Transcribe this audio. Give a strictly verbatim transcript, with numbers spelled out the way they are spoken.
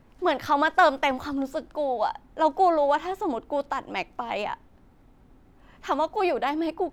เหมือนเขามาเติมเต็มความรู้สึกกูอะแล้วกูรู้ว่าถ้าสมมติกูตัดแม็กไปอะถามว่ากูอยู่ได้ไหมกู